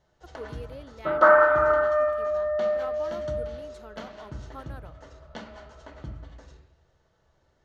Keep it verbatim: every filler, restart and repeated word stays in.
କୋଡ଼ିଏରେ ଲ୍ୟାଣ୍ଡ ହେବାକୁ ଥିବା ପ୍ରବଳ ଘୂର୍ଣ୍ଣିଝଡ଼ ଅମ୍ଫନର